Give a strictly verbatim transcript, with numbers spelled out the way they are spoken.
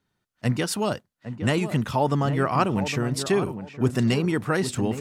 And guess what? And guess now what? you can call them on now your auto insurance too, auto insurance with the Name Your Price tool.